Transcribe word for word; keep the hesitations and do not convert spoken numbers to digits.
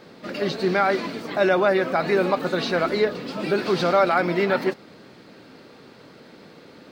اجتماعي ألا وهي تعديل المقدرة الشرائية للأجراء العاملين في